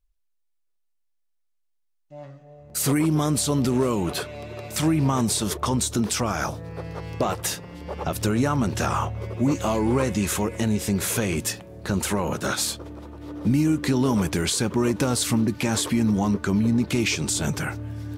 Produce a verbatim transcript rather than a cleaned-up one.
Three months on the road, three months of constant trial. But after Yamantau, we are ready for anything fate can throw at us. Mere kilometers separate us from the Caspian One communication center,